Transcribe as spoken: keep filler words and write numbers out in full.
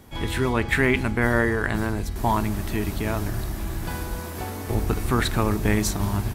it's really creating a barrier and then it's bonding the two together. We'll put the first coat of base on.